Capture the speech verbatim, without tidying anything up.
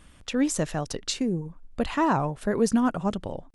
Teresa felt it too, but how, for it was not audible.